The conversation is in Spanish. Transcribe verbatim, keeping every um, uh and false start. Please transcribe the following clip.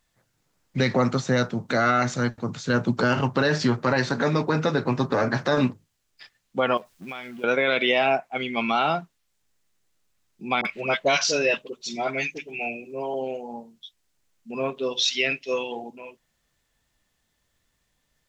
de cuánto sea tu casa, de cuánto sea tu carro, precios, para ir sacando cuentas de cuánto te van gastando. Bueno, man, yo le regalaría a mi mamá man, una casa de aproximadamente como unos, unos doscientos unos